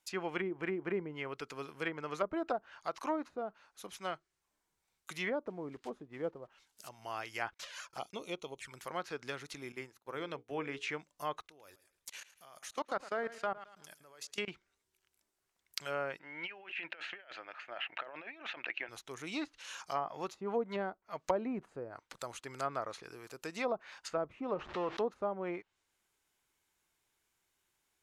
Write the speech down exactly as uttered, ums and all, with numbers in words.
с его вре вре времени вот этого временного запрета откроется, собственно, к девятому или после девятого мая. А, ну, это, в общем, информация для жителей Ленинского района более чем актуальна. А, что касается новостей, э, не очень-то связанных с нашим коронавирусом, такие у нас тоже есть. А, вот сегодня полиция, потому что именно она расследует это дело, сообщила, что тот самый